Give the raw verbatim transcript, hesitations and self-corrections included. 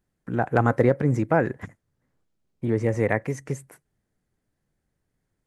la, la materia principal. Y yo decía, ¿será que es que est-